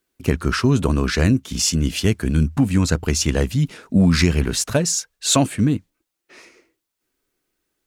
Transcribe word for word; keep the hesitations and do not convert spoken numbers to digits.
quelque chose dans nos gènes qui signifiait que nous ne pouvions apprécier la vie ou gérer le stress sans fumer.